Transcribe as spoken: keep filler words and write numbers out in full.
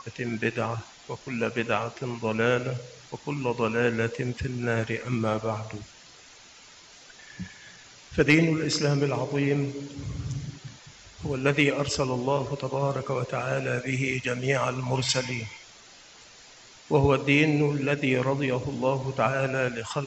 بدعة وكل بدعة ضلالة وكل ضلالة في النار. أما بعد، فدين الإسلام العظيم هو الذي أرسل الله تبارك وتعالى به جميع المرسلين، وهو الدين الذي رضيه الله تعالى لخلقه